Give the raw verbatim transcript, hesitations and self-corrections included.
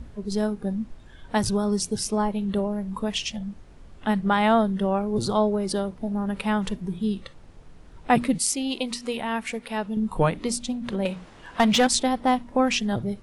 was open, as well as the sliding door in question, and my own door was always open on account of the heat. I could see into the after cabin quite distinctly, and just at that portion of it